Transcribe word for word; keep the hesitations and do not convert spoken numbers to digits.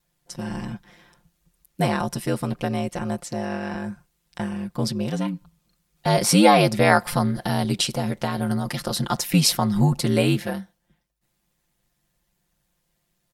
uh, nou ja, al te veel van de planeet aan het uh, uh, consumeren zijn. Uh, zie jij het werk van uh, Lucita Hurtado dan ook echt als een advies van hoe te leven?